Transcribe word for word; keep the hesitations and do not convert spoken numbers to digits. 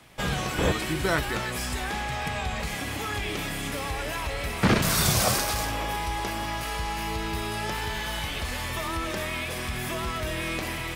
Let's be bad guys.